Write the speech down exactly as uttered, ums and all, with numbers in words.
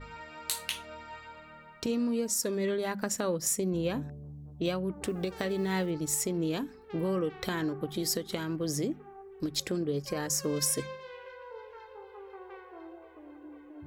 Ttiimu y'essomero lya Kasawo Senior yawuttudde Kalinaabiri Senior goolo ttaano ku kiiso kya Mbuzi mu kitundu ekyasoose.